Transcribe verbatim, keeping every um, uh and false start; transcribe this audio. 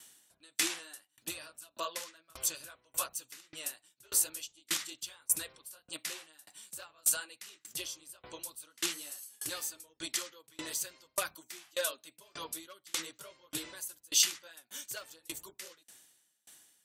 Nevinné, běhat za balónem a přehrabovat se v hlíně. Byl jsem ještě dítě, čas nejpodstatně plyne. Závazaný kýt, vděčný za pomoc rodině. Měl jsem obyt do doby, než jsem to pak uviděl. Ty podoby rodiny provodly mé srdce šípem, zavřený v kupoli.